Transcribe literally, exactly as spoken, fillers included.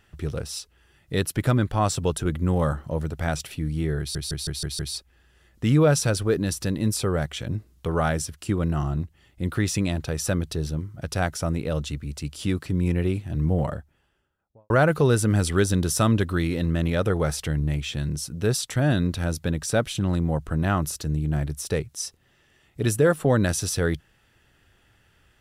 It's become impossible to ignore over the past few years. The U S has witnessed an insurrection, the rise of QAnon, increasing anti-Semitism, attacks on the L G B T Q community, and more. While radicalism has risen to some degree in many other Western nations, this trend has been exceptionally more pronounced in the United States. It is therefore necessary